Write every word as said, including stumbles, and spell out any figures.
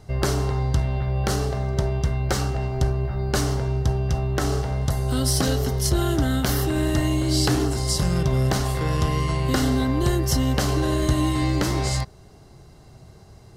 I'll set the time I face, set the time I face in an empty place.